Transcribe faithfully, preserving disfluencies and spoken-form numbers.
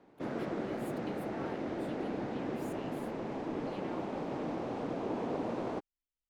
keeping you safe, you know?